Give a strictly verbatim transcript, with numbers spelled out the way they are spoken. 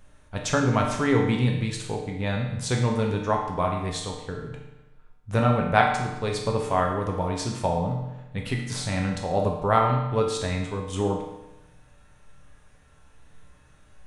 I turned to my three obedient beast folk again and signaled them to drop the body they still carried. Then I went back to the place by the fire where the bodies had fallen and kicked the sand until all the brown blood stains were absorbed